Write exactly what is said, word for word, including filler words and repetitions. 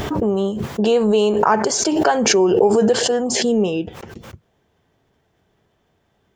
Me gave Wayne artistic control over the films he made.